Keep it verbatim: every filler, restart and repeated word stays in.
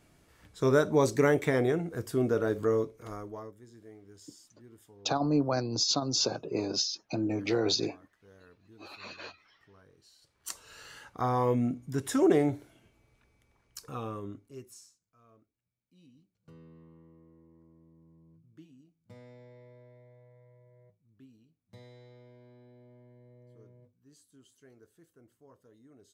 So that was Grand Canyon, a tune that I wrote uh, while visiting this beautiful... Tell me when sunset is in New Jersey. There, beautiful place. Um, the tuning, um, it's um, E, B, B. So these two strings, the fifth and fourth, are unison.